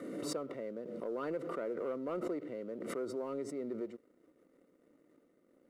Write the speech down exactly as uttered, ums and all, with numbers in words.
sum payment, a line of credit, or a monthly payment for as long as the individual